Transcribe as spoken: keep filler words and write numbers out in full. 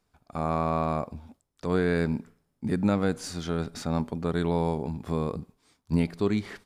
A to je jedna vec, že sa nám podarilo v niektorých